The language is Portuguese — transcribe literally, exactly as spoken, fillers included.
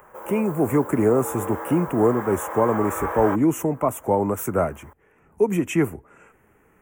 que envolveu crianças do quinto ano da Escola Municipal Wilson Pascoal na cidade. Objetivo: